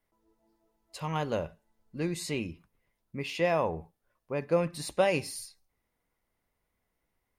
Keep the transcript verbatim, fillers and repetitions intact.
Tyler, Lucy, Michelle, we're going to space!